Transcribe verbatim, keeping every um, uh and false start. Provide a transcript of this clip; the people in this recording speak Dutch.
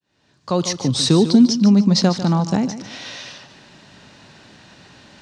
Coach consultant noem ik mezelf dan altijd.